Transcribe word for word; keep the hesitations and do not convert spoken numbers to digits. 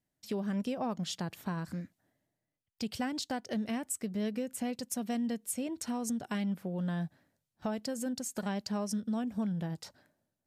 Johanngeorgenstadt fahren. Die Kleinstadt im Erzgebirge zählte zur Wende zehntausend Einwohner, heute sind es dreitausendneunhundert.